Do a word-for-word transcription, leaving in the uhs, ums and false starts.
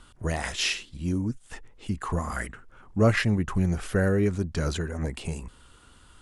"Rash youth!" he cried, rushing between the fairy of the desert and the king.